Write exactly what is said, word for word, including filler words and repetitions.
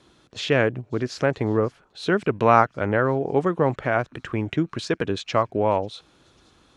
The shed, with its slanting roof, served to block a narrow, overgrown path between two precipitous chalk walls.